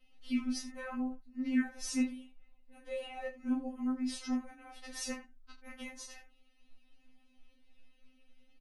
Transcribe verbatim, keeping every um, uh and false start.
He was now near the city, and they had no army strong enough to send against him.